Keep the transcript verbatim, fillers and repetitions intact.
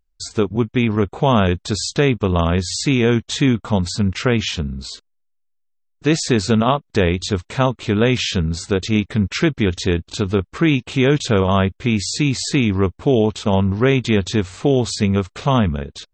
that would be required to stabilize C O two concentrations. This is an update of calculations that he contributed to the pre-Kyoto I P C C report on radiative forcing of climate.